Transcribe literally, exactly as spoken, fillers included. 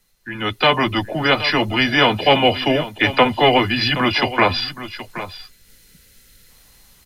Une table de couverture brisée en trois morceaux est encore visible sur place.